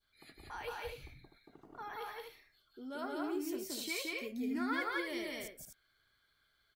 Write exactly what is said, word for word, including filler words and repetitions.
I, I love, love me some chicken, chicken nuggets. nuggets.